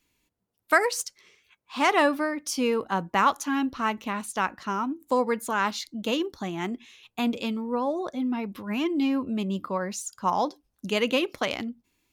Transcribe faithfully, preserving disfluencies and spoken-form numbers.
First, head over to abouttimepodcast.com forward slash game plan and enroll in my brand new mini course called Get a Game Plan.